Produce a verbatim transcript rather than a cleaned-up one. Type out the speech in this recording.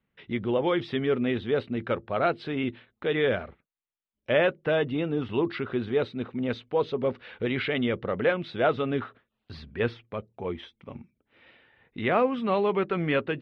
и главой всемирно известной корпорации «Карьер». Это один из лучших известных мне способов решения проблем, связанных с беспокойством. Я узнал об этом методе